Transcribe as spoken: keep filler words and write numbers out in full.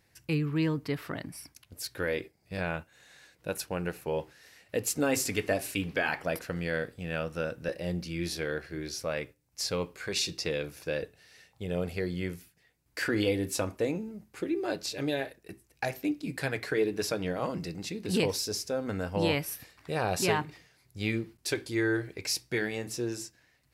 a real difference. That's great. Yeah, that's wonderful. It's nice to get that feedback, like from your, you know, the, the end user who's like so appreciative that, you know, and here you've created something pretty much. I mean, I, it, I think you kind of created this on your own, didn't you? This yes. whole system and the whole. Yes. Yeah. So yeah. you took your experiences,